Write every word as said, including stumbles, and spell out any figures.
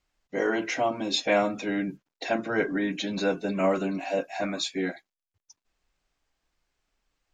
"Veratrum" is found through temperate regions of the northern hemisphere.